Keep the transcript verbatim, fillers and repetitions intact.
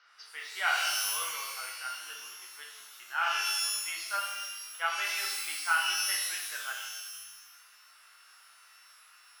especial a todos los habitantes del municipio de Chinchinal, los deportistas que han venido utilizando el Centro Internacional